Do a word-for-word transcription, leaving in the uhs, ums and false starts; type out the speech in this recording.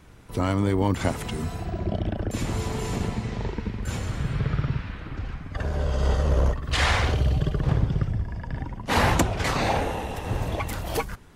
Time they won't have to.